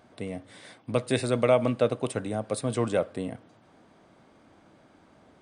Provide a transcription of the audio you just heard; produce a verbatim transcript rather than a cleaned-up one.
हैं। बच्चे से जब बड़ा बनता है तो कुछ हड्डियाँ आपस में जुड़ जाती हैं।